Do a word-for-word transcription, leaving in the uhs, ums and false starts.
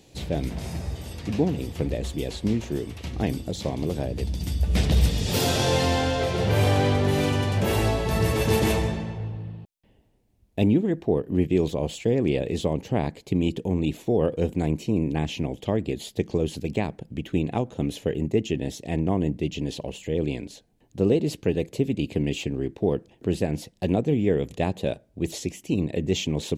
Good morning from the S B S Newsroom. I'm Assam Al-Ghalib. A new report reveals Australia is on track to meet only four of nineteen national targets to close the gap between outcomes for Indigenous and non-Indigenous Australians. The latest Productivity Commission report presents another year of data with sixteen additional